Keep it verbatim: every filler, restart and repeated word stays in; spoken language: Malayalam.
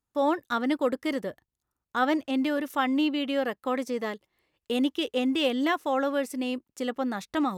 ഫോൺ അവന് കൊടുക്കരുത്. അവൻ എൻറെ ഒരു ഫണ്ണി വീഡിയോ റെക്കോർഡ് ചെയ്താൽ, എനിക്ക് എൻറെ എല്ലാ ഫോളോവേഴ്സിനെയും ചിലപ്പോ നഷ്ടമാവും.